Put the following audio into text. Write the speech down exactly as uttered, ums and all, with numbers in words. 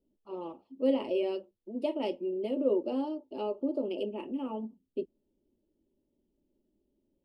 Ờ, với lại, ờ, cũng chắc là nếu được á, ờ, cuối tuần này em rảnh hông? Thì